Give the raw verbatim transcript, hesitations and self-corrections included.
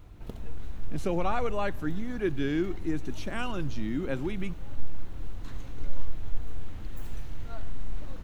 And so what I would like for you to do is to challenge you as we begin